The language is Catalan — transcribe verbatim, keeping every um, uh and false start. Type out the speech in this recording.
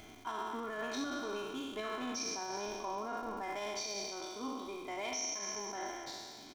El pluralisme polític veu principalment com una competència entre els grups d'interès en competència.